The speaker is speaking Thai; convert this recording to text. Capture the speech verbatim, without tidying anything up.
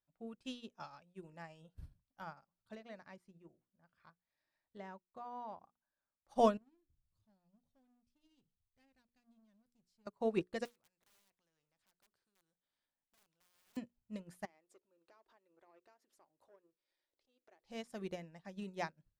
ผู้ที่อยู่ในเขาเรียกอะไรนะ ไอ ซี ยู นะคะแล้วก็ผลของคนที่ได้รับการยืนยันว่าติดเชื้อโควิดก็จะอยู่อันแรกเลยนะคะก็คือ หนึ่งแสนเจ็ดหมื่นเก้าพันหนึ่งร้อยเก้าสิบสอง คนที่ประเทศสวีเดนนะคะยืนยัน